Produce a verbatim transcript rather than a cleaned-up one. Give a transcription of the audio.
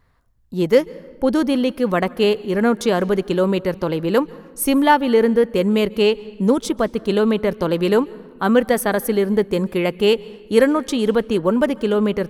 இது புது தில்லிக்கு வடக்கே இருநூற்றி அறுபது கிலோமீட்டர் தொலைவிலும், சிம்லாவிலிருந்து தென்மேற்கே நூற்றி பத்து கிலோமீட்டர் தொலைவிலும், அமிர்தசரஸிலிருந்து தென்கிழக்கே இருநூற்றி இருபத்தி ஒன்பது கிலோமீட்டர்